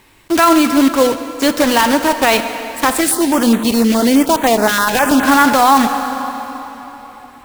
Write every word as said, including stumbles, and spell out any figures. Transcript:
गावनि धोनखौ जोथोन लानो थाखाय सासे सुबुरुनगिरि मोनैनि थाखाय रागा जोंखाना दं।